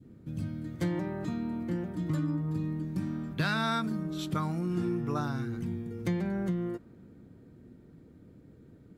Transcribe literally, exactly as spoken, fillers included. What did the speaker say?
Diamond stone blind.